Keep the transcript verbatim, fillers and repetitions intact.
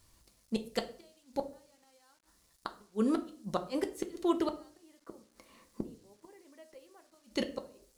நீ கச்சேரி போனாயா? அது உண்மை பயங்கர சிரிப்பூட்டுவதாக இருக்கும். நீ ஒவ்வொரு நிமிடத்தையும் அனுபவித்திருப்பாய்.